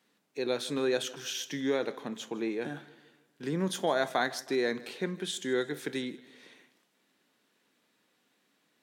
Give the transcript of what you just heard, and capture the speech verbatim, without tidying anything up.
eller sådan noget, jeg skulle styre eller kontrollere. Ja. Lige nu tror jeg faktisk, det er en kæmpe styrke, fordi